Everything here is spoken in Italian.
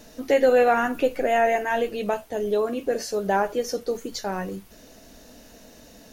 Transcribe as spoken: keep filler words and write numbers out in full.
Conte doveva anche creare analoghi battaglioni per soldati e sottufficiali.